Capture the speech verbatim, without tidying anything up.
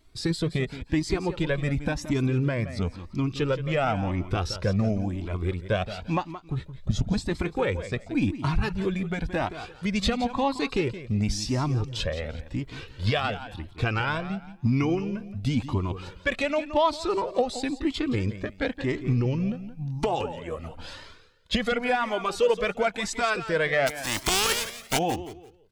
senso che pensiamo che la verità stia nel mezzo, non ce l'abbiamo in tasca noi la verità, ma su queste frequenze, qui a Radio Libertà, vi diciamo cose che, ne siamo certi, gli altri canali non dicono, perché non possono o semplicemente perché non vogliono. Ci fermiamo, ma solo per qualche istante, ragazzi. Poi... Oh!